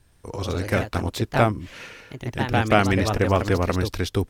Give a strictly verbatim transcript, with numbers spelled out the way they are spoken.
osasin käyttää, mutta sitten tämä pääministeri, valtiovarainministeri Stubb